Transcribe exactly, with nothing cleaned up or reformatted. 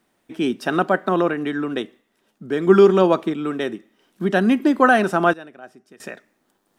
చెన్నపట్నంలో రెండు ఇళ్ళు ఉండేవి, బెంగళూరులో ఒక ఇల్లు ఉండేది. వీటన్నిటినీ కూడా ఆయన సమాజానికి రాసిచ్చేశారు.